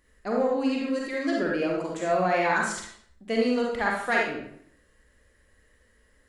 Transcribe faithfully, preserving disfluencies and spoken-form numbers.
"And what will you do with your liberty, Uncle Joe?" I asked. Then he looked half frightened.